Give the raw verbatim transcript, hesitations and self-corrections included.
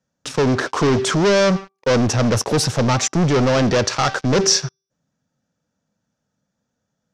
Funk Kultur und haben das große Format Studio neun, der Tag mit.